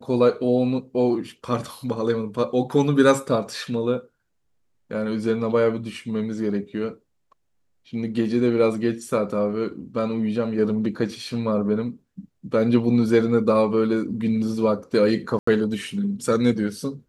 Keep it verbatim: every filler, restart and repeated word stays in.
kolay o onu o pardon bağlayamadım. Pa- O konu biraz tartışmalı. Yani üzerine bayağı bir düşünmemiz gerekiyor. Şimdi gece de biraz geç saat abi. Ben uyuyacağım. Yarın birkaç işim var benim. Bence bunun üzerine daha böyle gündüz vakti ayık kafayla düşünelim. Sen ne diyorsun?